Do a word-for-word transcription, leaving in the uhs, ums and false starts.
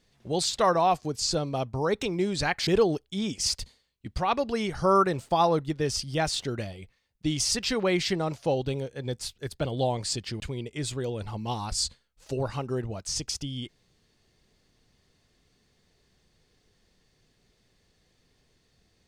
We'll start off with some uh, breaking news, actually, Middle East. You probably heard and followed this yesterday. The situation unfolding, and it's it's been a long situation between Israel and Hamas. four hundred, what, sixty...